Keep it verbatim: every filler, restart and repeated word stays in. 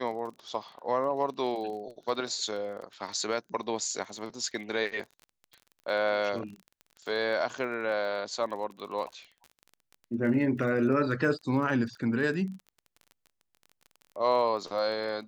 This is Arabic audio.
ايوه برضه صح، وانا برضه بدرس آه، في حاسبات برضه، بس حاسبات اسكندرية. آه، شغل. في اخر آه، سنة برضه دلوقتي. جميل، انت اللي هو الذكاء الاصطناعي اللي في اسكندريه دي؟ اه زي